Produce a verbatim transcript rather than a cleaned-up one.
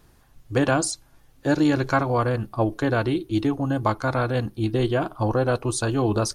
Beraz, Herri Elkargoaren aukerari hirigune bakarraren ideia aurreratu zaio udazkenean.